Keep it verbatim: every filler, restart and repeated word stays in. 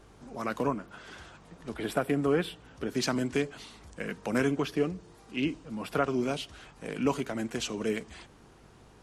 o Ana Corona. Lo que se está haciendo es precisamente eh, poner en cuestión y mostrar dudas, eh, lógicamente, sobre